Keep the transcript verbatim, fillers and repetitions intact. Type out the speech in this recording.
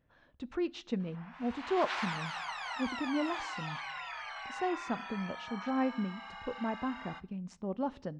to preach to me, or to talk to me, or to give me a lesson, to say something that shall drive me to put my back up against Lord Lufton.